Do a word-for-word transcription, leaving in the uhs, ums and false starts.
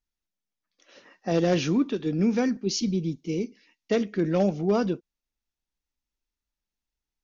Elle ajoute de nouvelles possibilités telles que l'envoi de